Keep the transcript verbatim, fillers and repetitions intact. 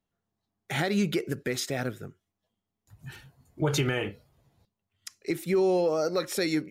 how do you get the best out of them? What do you mean? If you're, like, say, you